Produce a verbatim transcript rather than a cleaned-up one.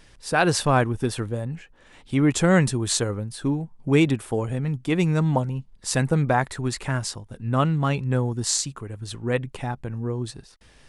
Satisfied with this revenge, he returned to his servants, who waited for him, and giving them money, sent them back to his castle, that none might know the secret of his red cap and roses.